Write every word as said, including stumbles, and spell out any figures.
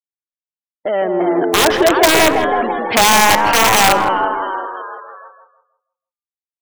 ähm, Arschlöcher per